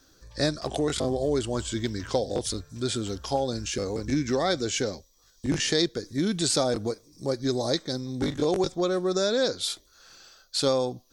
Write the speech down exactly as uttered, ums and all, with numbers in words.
And, of course, I always want you to give me a call. So this is a call-in show, and you drive the show. You shape it. You decide what, what you like, and we go with whatever that is. So